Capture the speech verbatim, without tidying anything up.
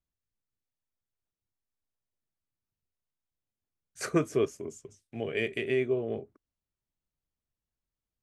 そうそうそうそう。もう、え、え英語も